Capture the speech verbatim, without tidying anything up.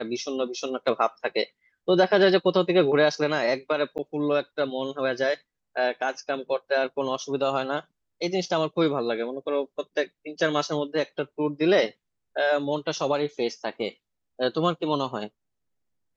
একটা বিষণ্ণ বিষণ্ণ একটা ভাব থাকে। তো দেখা যায় যে কোথাও থেকে ঘুরে আসলে না একবারে প্রফুল্ল একটা মন হয়ে যায়, আহ, কাজ কাম করতে আর কোনো অসুবিধা হয় না। এই জিনিসটা আমার খুবই ভালো লাগে। মনে করো প্রত্যেক তিন চার মাসের মধ্যে একটা ট্যুর দিলে আহ, মনটা সবারই ফ্রেশ থাকে। আহ, তোমার কি মনে হয়?